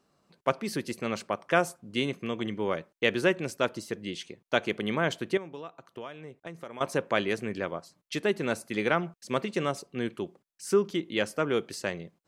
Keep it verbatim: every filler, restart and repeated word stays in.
Подписывайтесь на наш подкаст «Денег много не бывает» и обязательно ставьте сердечки. Так я понимаю, что тема была актуальной, а информация полезной для вас. Читайте нас в Telegram, смотрите нас на YouTube. Ссылки я оставлю в описании.